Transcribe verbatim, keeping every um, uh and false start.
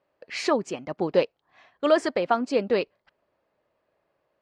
受减的部队。俄罗斯北方舰队